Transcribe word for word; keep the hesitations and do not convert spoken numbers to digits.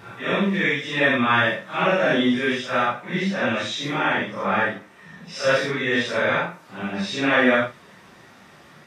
よんじゅういちねんまえ、カナダに移住したクリスチャンの姉妹と会い、久しぶりでしたが、姉妹が